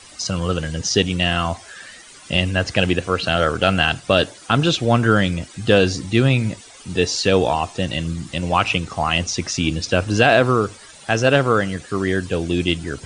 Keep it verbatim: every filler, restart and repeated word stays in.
So I'm living in a city now, and that's going to be the first time I've ever done that. But I'm just wondering, does doing this so often and, and watching clients succeed and stuff, does that ever, has that ever in your career diluted your